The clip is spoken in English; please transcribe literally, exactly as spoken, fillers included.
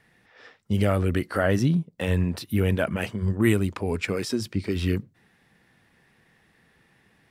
you go a little bit crazy and you end up making really poor choices because you